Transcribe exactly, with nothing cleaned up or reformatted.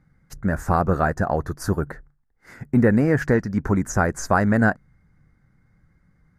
nicht mehr fahrbereite Auto zurück. In der Nähe stellte die Polizei zwei Männer